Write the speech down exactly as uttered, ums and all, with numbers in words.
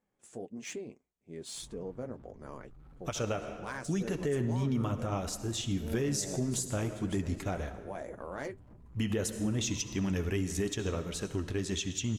Fulton Sheen. He is still venerable. Now I Așadar, uită-te în inima ta astăzi și vezi cum stai cu dedicarea. Biblia spune și citim în Evrei zece de la versetul treizeci și cinci,